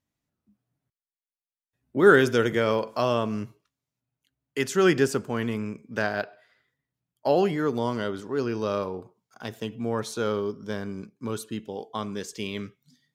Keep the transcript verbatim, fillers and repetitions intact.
Where is there to go? Um, it's really disappointing that all year long I was really low. I think more so than most people on this team.